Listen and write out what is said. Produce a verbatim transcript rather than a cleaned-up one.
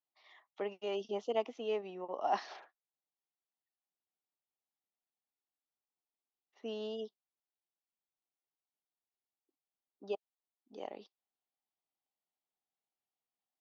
Porque dije: "¿Será que sigue vivo?". Sí, Ye Jerry.